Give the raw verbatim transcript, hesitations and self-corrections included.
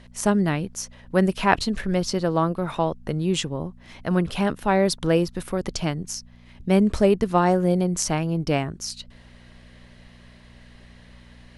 Some nights, when the captain permitted a longer halt than usual, and when campfires blazed before the tents, men played the violin and sang and danced.